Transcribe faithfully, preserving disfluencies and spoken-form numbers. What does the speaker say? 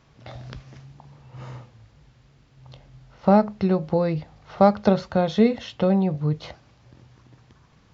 факт любой факт расскажи что нибудь